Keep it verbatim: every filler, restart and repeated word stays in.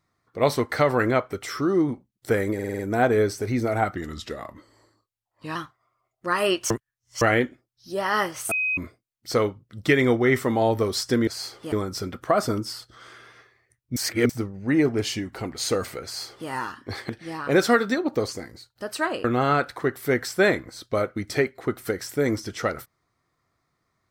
but also covering up the true thing, and that is that he's not happy in his job. Yeah. Right. Right? Yes. Um, so getting away from all those stimulants yeah. and depressants gives the real issue come to surface. Yeah. Yeah. And it's hard to deal with those things. That's right. They're not quick fix things, but we take quick fix things to try to